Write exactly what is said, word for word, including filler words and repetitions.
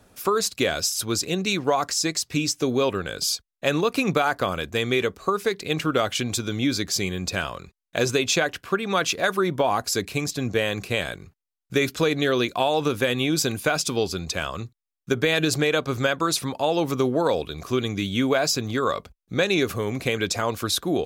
First Guests was indie rock six-piece The Wilderness, and looking back on it, they made a perfect introduction to the music scene in town, as they checked pretty much every box a Kingston band can. They've played nearly all the venues and festivals in town. The band is made up of members from all over the world, including the U S and Europe, many of whom came to town for school.